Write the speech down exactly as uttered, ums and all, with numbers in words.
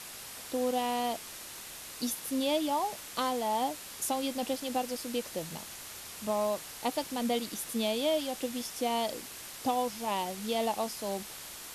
które istnieją, ale są jednocześnie bardzo subiektywne. Bo efekt Mandeli istnieje i oczywiście to, że wiele osób